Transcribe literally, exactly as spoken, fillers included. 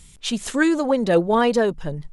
She threw the window wide open.